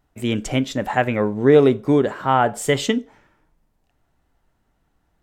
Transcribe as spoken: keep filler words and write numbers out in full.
the intention of having a really good hard session.